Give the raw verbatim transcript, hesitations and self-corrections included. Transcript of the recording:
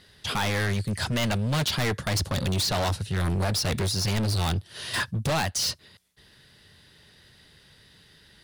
higher. You can command a much higher price point when you sell off of your own website versus Amazon. But